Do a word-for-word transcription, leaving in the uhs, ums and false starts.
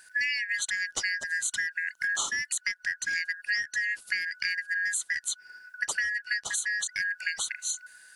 They investigated Tantalus Tucker and suspected to have a great deal of fear out of the misfits between the Princesses and the Pacers.